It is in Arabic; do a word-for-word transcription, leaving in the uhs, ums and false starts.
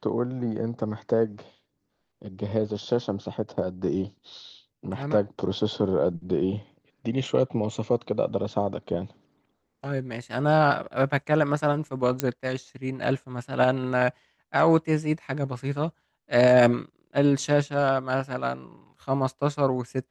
تقول لي انت محتاج الجهاز الشاشة مساحتها قد ايه، انا محتاج بروسيسور قد ايه؟ اديني شوية مواصفات كده اقدر اساعدك يعني. طيب ماشي. انا بتكلم مثلا في بادجت عشرين الف مثلا، او تزيد حاجة بسيطة. أم، الشاشة مثلا خمستاشر وستة